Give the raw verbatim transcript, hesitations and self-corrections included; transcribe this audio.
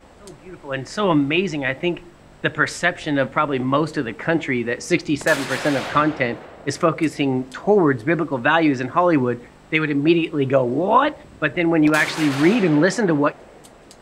So beautiful and so amazing. I think the perception of probably most of the country that sixty-seven percent of content is focusing towards biblical values in Hollywood, they would immediately go, what? But then when you actually read and listen to what